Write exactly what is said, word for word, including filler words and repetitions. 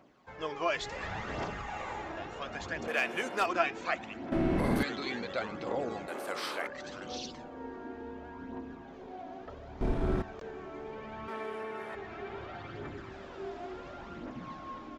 Nun, wo ist er? Dein Freund ist entweder ein Lügner oder ein Feigling. Wenn du ihn mit deinen Drohungen verschreckt hast.